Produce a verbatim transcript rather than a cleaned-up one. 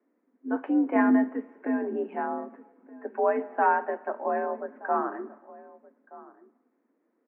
Looking down at the spoon he held, the boy saw that the oil was gone.